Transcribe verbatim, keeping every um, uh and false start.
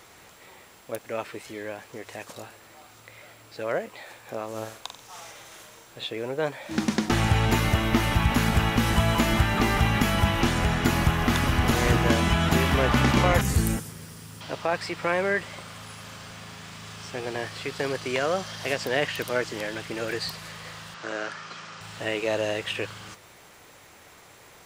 wipe it off with your uh, your tack cloth. So alright, I'll, uh, I'll show you when I'm done. And uh, here's my parts, epoxy primered. So I'm gonna shoot them with the yellow. I got some extra parts in here, I don't know if you noticed. Uh, I got an extra